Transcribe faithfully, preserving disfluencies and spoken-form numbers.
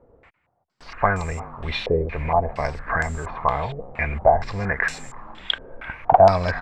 Finally, we save the modified parameters file and back to Linux. Now let's